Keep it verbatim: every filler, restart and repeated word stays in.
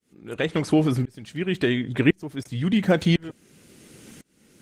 Rechnungshof ist ein bisschen schwierig, der Gerichtshof ist die Judikative.